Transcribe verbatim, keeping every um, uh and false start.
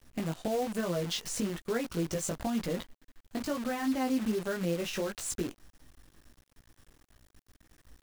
and the whole village seemed greatly disappointed until Granddaddy Beaver made a short speech.